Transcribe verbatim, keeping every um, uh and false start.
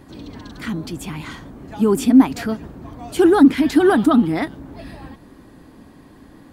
他们这家呀，有钱买车，却乱开车乱撞人。